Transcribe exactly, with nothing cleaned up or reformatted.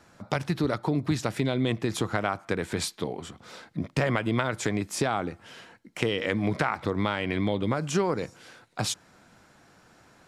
La partitura conquista finalmente il suo carattere festoso. Il tema di marcia iniziale, che è mutato ormai nel modo maggiore,